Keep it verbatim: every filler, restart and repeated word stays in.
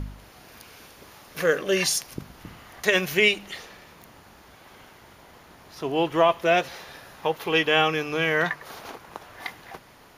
for at least ten feet. So we'll drop that hopefully down in there.